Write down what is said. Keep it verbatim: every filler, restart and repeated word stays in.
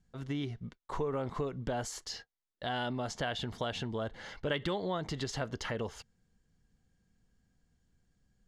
have the quote-unquote best uh, mustache in Flesh and Blood, but I don't want to just have the title th